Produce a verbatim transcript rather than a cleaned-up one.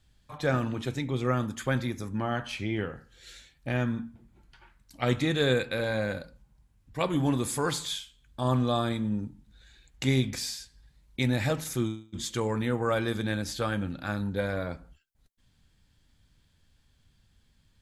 lockdown, which I think was around the twentieth of March here, um, I did a, a probably one of the first online gigs in a health food store near where I live in Ennistimon, and uh,